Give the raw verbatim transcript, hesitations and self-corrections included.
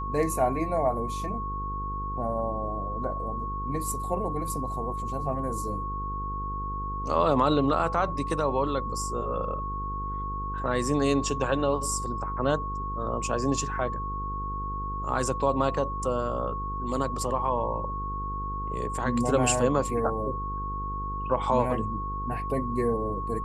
دايس علينا وعلى وشنا. ف لا يعني نفسي اتخرج ونفسي ما اتخرجش، مش عارف اعملها ازاي. اه يا معلم، لا هتعدي كده وبقول لك بس. آه، احنا عايزين ايه؟ نشد حيلنا بس في الامتحانات. آه، مش عايزين نشيل حاجة. عايزك تقعد معايا كده. آه، المنهج بصراحة آه، في حاجات كتيرة مش المنهج فاهمها، في حاجات تشرحها لي. منهج محتاج